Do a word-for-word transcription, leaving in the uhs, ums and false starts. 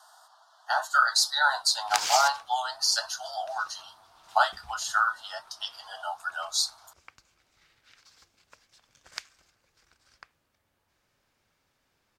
After experiencing a mind-blowing sexual orgy, Mike was sure he had taken an overdose.